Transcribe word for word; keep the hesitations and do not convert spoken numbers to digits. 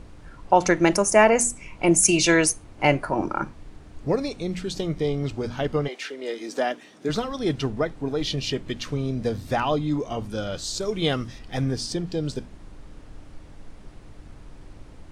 altered mental status, and seizures and coma. One of the interesting things with hyponatremia is that there's not really a direct relationship between the value of the sodium and the symptoms that